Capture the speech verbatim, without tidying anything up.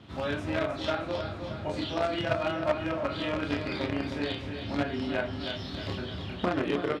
poder seguir avanzando, o si todavía van partido a partido desde que comience una liguilla. Bueno, yo creo